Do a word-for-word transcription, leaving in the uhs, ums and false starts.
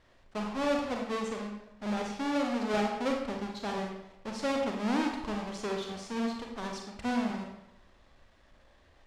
The herd had risen, and as he and his wife looked at each other, a sort of mute conversation seemed to pass between them.